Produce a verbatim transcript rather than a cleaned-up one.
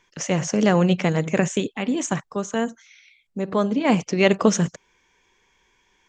O sea, soy la única en la Tierra. Sí, haría esas cosas, me pondría a estudiar cosas